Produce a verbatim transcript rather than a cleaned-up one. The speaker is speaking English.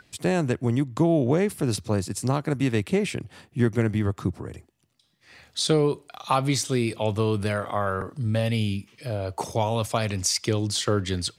Understand that when you go away for this place, it's not going to be a vacation. You're going to be recuperating. So obviously, although there are many uh, qualified and skilled surgeons